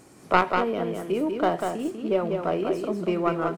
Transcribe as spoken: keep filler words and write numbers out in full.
Parla i ens diu que ací hi ha un país on viuen els